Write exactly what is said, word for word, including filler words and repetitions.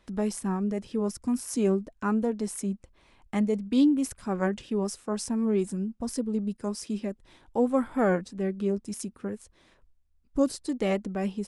by some that he was concealed under the seat, and that being discovered he was for some reason, possibly because he had overheard their guilty secrets, put to death by his